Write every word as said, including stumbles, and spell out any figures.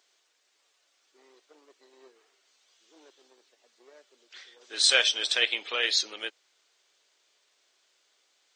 This session is taking place in the midst